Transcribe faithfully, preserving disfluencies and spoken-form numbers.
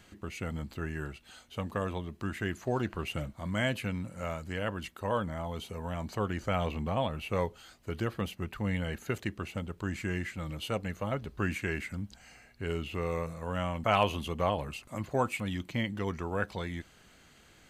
percent in three years. Some cars will depreciate forty percent. Imagine uh, the average car now is around thirty thousand dollars. So the difference between a fifty percent depreciation and a seventy-five depreciation is uh, around thousands of dollars. Unfortunately, you can't go directly